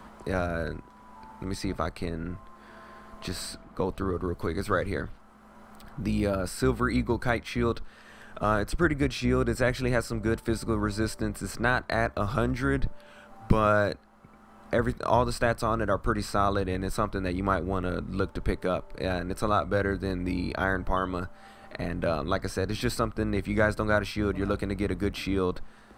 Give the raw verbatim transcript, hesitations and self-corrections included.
Uh, let me see if I can just go through it real quick. It's right here. The uh, Silver Eagle Kite Shield. Uh, it's a pretty good shield. It actually has some good physical resistance. It's not at a hundred, but every all the stats on it are pretty solid, and it's something that you might want to look to pick up. And it's a lot better than the Iron Parma. And uh, like I said, it's just something, if you guys don't got a shield, you're looking to get a good shield,